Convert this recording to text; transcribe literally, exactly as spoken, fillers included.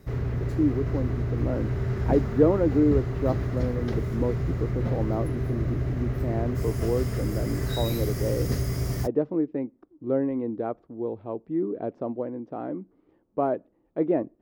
See which ones you can learn. I don't agree with just learning the most superficial amount you can you can for boards and then calling it a day. I definitely think learning in depth will help you at some point in time. But again,